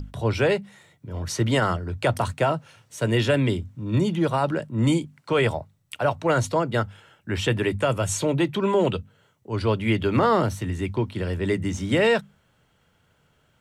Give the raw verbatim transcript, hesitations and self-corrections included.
projet. Mais on le sait bien, le cas par cas, ça n'est jamais ni durable ni cohérent. Alors pour l'instant, eh bien, le chef de l'État va sonder tout le monde. Aujourd'hui et demain, c'est les Échos qu'il révélait dès hier.